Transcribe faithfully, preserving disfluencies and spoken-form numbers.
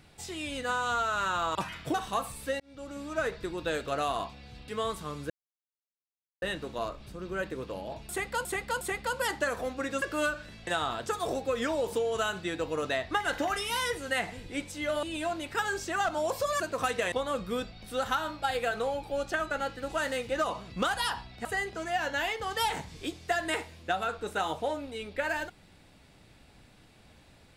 しいなあ。これはっせんドルぐらいってことやから、いちまんさんぜんえんとか、それぐらいってこと？せっかく、せっかく、せっかくやったらコンプリート作なあ。ちょっとここ要相談っていうところで。まあまあ、とりあえずね、一応にじゅうよんに関してはもうおそらくと書いてある。このグッズ販売が濃厚ちゃうかなってとこやねんけど、まだひゃくパーセントではないので、一旦ね、ダファックさん本人からの